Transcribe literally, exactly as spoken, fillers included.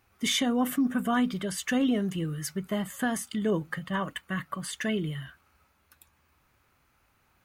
The show often provided Australian viewers with their first look at outback Australia.